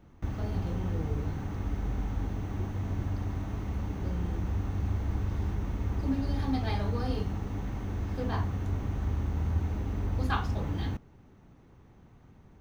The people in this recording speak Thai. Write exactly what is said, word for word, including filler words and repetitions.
ก็อย่างที่รู้กูไม่รู้จะทำยังไงแล้วเว้ยคือแบบกูสับสนนะ